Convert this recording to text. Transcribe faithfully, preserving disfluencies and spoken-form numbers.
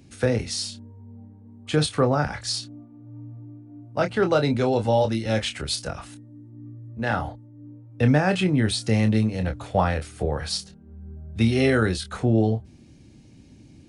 face. Just relax. Like you're letting go of all the extra stuff. Now, imagine you're standing in a quiet forest. The air is cool,